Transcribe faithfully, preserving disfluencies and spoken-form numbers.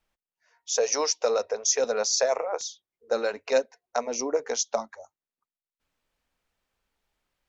S'ajusta la tensió de les cerres de l'arquet a mesura que es toca.